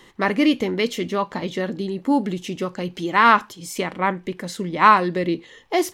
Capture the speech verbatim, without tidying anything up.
Margherita invece gioca ai giardini pubblici, gioca ai pirati, si arrampica sugli alberi e